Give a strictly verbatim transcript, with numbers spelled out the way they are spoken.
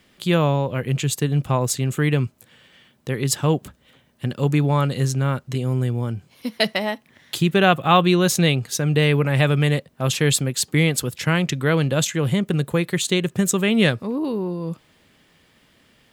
y'all are interested in policy and freedom. There is hope, and Obi-Wan is not the only one. Keep it up. I'll be listening. Someday when I have a minute, I'll share some experience with trying to grow industrial hemp in the Quaker state of Pennsylvania. Ooh.